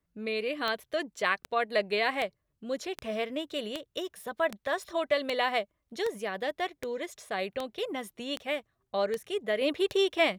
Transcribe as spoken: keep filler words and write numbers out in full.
मेरे हाथ तो जैकपॉट लग गया है! मुझे ठहरने के लिए एक ज़बरदस्त होटल मिला है जो ज़्यादातर टूरिस्ट साइटों के नज़दीक है और उसकी दरें भी ठीक हैं।